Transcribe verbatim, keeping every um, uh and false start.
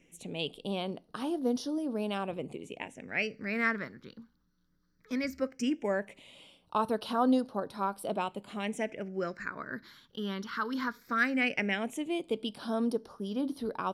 to make. And I eventually ran out of enthusiasm, right? Ran out of energy. In his book, Deep Work, author Cal Newport talks about the concept of willpower and how we have finite amounts of it that become depleted throughout